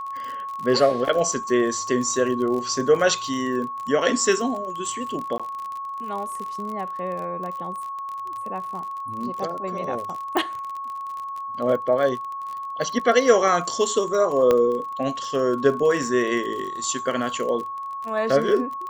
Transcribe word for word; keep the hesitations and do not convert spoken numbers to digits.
Mais genre, vraiment, c'était c'était une série de ouf. C'est dommage qu'il il y aurait une saison de suite ou pas? Non, c'est fini après euh, la quinze. C'est la fin. J'ai pas trop aimé la D'accord. fin. Ouais, pareil. À ce qui paraît, il y aura un crossover euh, entre The Boys et Supernatural. Ouais, T'as j'ai vu? vu.